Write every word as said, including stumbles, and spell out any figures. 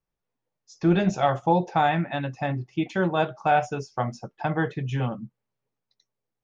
Students are full-time and attend teacher-led classes from September to June.